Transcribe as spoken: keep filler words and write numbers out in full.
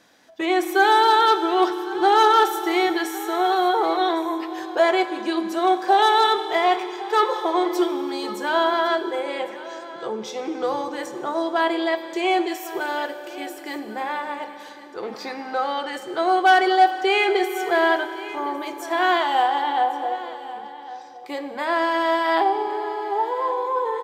Been sorrow, lost in the song. But if you don't come back, come home to me, darling. Don't you know there's nobody left in this world to kiss goodnight? Don't you know there's nobody left in this world to hold me tight? Good night.